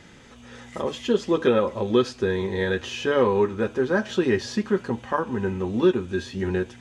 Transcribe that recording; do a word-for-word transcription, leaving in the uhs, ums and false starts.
I was just looking at a listing and it showed that there's actually a secret compartment in the lid of this unit